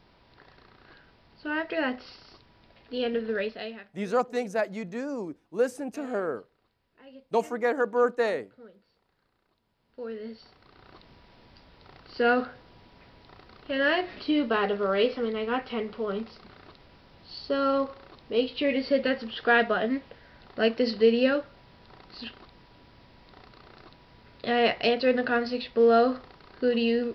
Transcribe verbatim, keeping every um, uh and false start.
So after that's the end of the race, I have to These are things that you do. Listen to her. I get Don't forget her birthday. Points for this. So, and I have too bad of a race. I mean, I got ten points. So, make sure to hit that subscribe button. Like this video. Uh, answer in the comment section below. Who do you